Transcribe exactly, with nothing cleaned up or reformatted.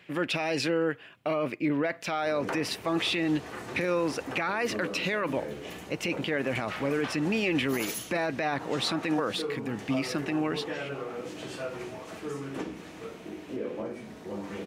advertiser of erectile dysfunction pills. Guys are terrible at taking care of their health, whether it's a knee injury, bad back, or something worse. Could there be something worse?